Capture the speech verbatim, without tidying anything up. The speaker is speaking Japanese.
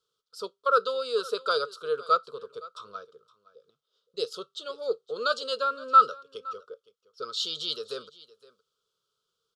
そっからどういう世界が作れるかってことを結構考えてるんだよね。でそっちの方同じ値段なんだって結局その シージー で全部